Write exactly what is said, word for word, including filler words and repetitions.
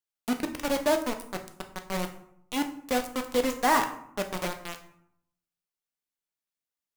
You could put a dozen for time. And just what good is that? said the young man.